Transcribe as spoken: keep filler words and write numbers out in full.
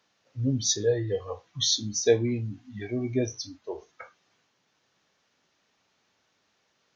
n umeslay ɣef usemtawi gar urgaz d tmeṭṭut.